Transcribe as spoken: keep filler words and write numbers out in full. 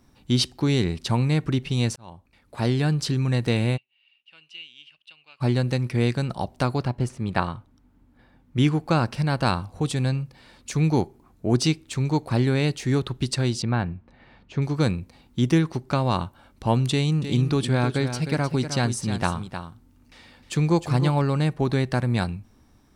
이십구 일 정례 브리핑에서 관련 질문에 대해 현재 이 협정과 관련된 계획은 없다고 답했습니다. 미국과 캐나다, 호주는 중국, 오직 중국 관료의 주요 도피처이지만 중국은 이들 국가와 범죄인 인도 조약을 체결하고 있지 않습니다. 중국 관영 언론의 보도에 따르면